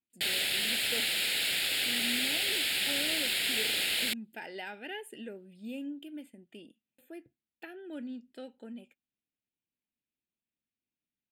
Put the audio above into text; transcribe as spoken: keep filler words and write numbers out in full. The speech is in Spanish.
Buenísimo. Y no les puedo decir en palabras lo bien que me sentí. Fue tan bonito conectar